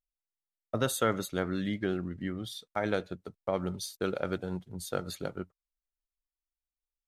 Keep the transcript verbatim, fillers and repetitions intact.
Other service-level legal reviews highlighted the problems still evident in service-level.